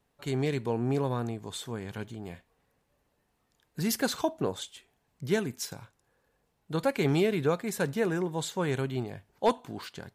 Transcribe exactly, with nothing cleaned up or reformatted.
akej miery bol milovaný vo svojej rodine. Získa schopnosť deliť sa do takej miery, do akej sa delil vo svojej rodine. Odpúšťať.